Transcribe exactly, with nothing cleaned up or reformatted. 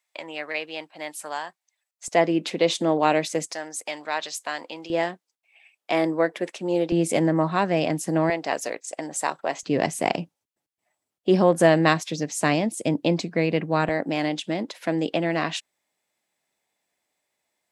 in the Arabian Peninsula, studied traditional water systems in Rajasthan, India, and worked with communities in the Mojave and Sonoran deserts in the Southwest U S A. He holds a Master's of Science in Integrated Water Management from the International